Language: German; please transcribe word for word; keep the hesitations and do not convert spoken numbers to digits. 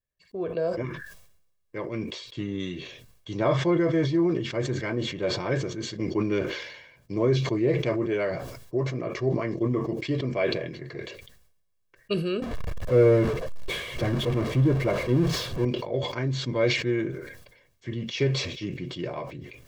Gut, ne? Ja. Ja, und die die Nachfolgerversion, ich weiß jetzt gar nicht, wie das heißt, das ist im Grunde 'n neues Projekt, da wurde der Code von Atom im Grunde kopiert und weiterentwickelt. Mhm. Äh, da gibt's auch noch viele Plugins und auch eins zum Beispiel für die ChatGPT-A P I.